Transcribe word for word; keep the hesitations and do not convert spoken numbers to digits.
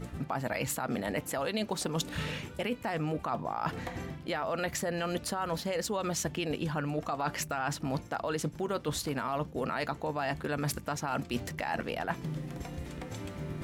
se reissaaminen. Että se oli niinku semmoista erittäin mukavaa. Ja onneksi sen on nyt saanut Suomessakin ihan mukavaksi taas, mutta oli se pudotus siinä alkuun aika kova ja kyllä mä sitä tasaan pitkään vielä.